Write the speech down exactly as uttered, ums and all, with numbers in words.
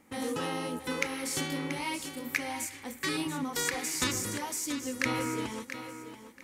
The way, the way she can make you confess, I think I'm obsessed, she's just simply right, yeah.